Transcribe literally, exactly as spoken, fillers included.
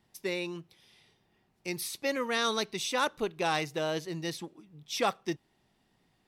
thing and spin around like the shot put guys does and this chuck the